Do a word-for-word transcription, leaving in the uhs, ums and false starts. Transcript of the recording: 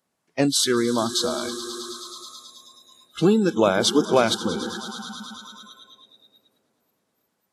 and cerium oxide. Clean the glass with glass cleaner.